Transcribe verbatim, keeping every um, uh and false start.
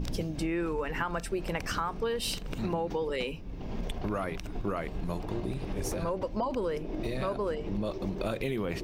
can do and how much we can accomplish mm. mobily. Right, right. Mobily? Is that? Mob- mobily. Yeah. Mobily. Mo- uh, anyways,